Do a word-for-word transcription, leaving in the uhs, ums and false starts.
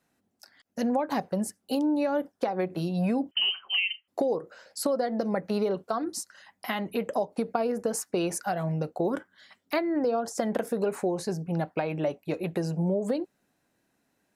Then what happens in your cavity? You core so that the material comes and it occupies the space around the core, and your centrifugal force is being applied, like it is moving